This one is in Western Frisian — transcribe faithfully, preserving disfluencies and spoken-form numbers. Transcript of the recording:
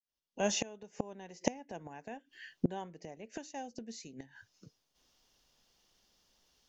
As jo derfoar nei de stêd ta moatte, dan betel ik fansels de benzine.